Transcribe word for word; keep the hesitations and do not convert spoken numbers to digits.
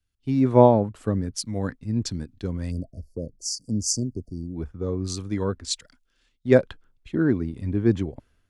He evolved from its more intimate domain effects in sympathy with those of the orchestra, yet purely individual.